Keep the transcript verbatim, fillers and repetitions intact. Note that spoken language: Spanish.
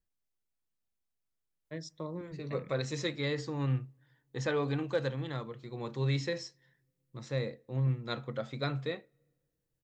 Es todo un Sí, pa- tema. pareciese que es un, es algo que nunca termina, porque como tú dices, no sé, un narcotraficante.